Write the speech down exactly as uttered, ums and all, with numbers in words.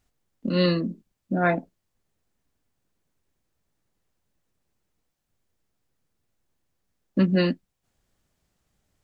Hmm. Ouais. Mhm.